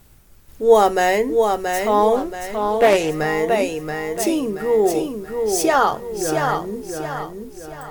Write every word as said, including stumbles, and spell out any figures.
我们我们从北门北门进入校园。